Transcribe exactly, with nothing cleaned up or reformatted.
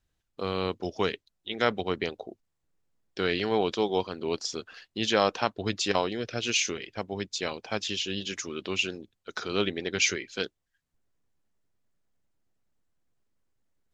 呃，不会，应该不会变苦。对，因为我做过很多次，你只要它不会焦，因为它是水，它不会焦，它其实一直煮的都是你可乐里面那个水分。